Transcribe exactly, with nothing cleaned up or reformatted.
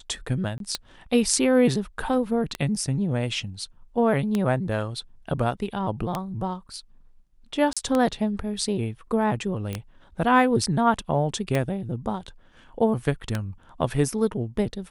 to commence a series of covert insinuations or innuendos about the oblong box, just to let him perceive gradually that I was not altogether the butt or victim of his little bit of